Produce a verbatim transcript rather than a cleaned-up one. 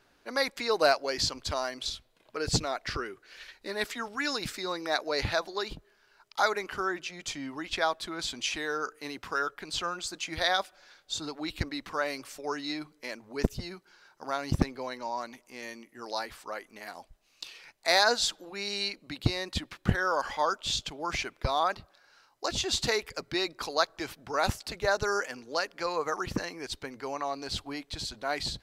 It may feel that way sometimes, but it's not true. And if you're really feeling that way heavily, I would encourage you to reach out to us and share any prayer concerns that you have so that we can be praying for you and with you around anything going on in your life right now. As we begin to prepare our hearts to worship God, let's just take a big collective breath together and let go of everything that's been going on this week. Just a nice